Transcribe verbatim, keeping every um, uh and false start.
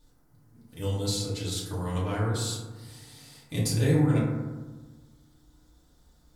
illness such as coronavirus. And today we're going to